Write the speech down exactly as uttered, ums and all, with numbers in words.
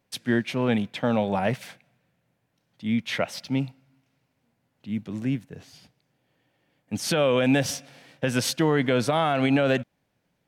spiritual and eternal life? Do you trust me? Do you believe this? And so, in this, as the story goes on, we know that